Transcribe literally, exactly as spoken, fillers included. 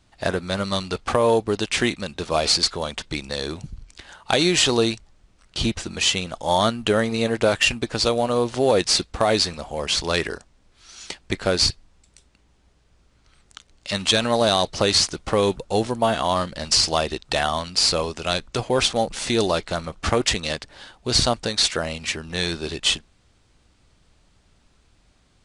At a minimum, the probe or the treatment device is going to be new. I usually keep the machine on during the introduction because I want to avoid surprising the horse later. Because, and generally I'll place the probe over my arm and slide it down so that I, the horse won't feel like I'm approaching it with something strange or new that it should